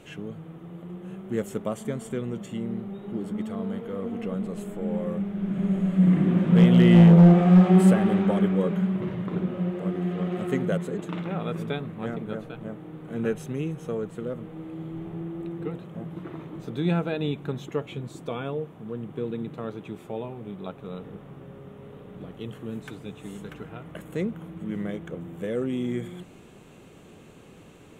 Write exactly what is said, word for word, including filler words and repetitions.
Sure. We have Sebastian still in the team, who is a guitar maker, who joins us for mainly sand and bodywork. Bodywork. I think that's it. Yeah, that's ten. I yeah, think that's yeah, ten. Yeah. And that's me, so it's eleven. Good. Yeah. So do you have any construction style when you're building guitars that you follow? Do you like a, like influences that you that you have? I think we make a very